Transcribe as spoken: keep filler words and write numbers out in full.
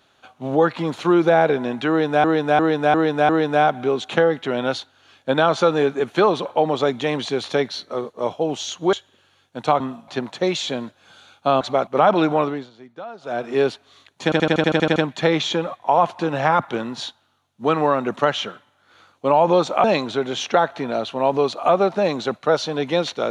working through that and enduring that, enduring that, enduring that, enduring that, enduring that builds character in us. And now suddenly it feels almost like James just takes a, a whole switch and talking temptation. Uh, about, but I believe one of the reasons he does that is temptation often happens when we're under pressure. When all those other things are distracting us, when all those other things are pressing against us.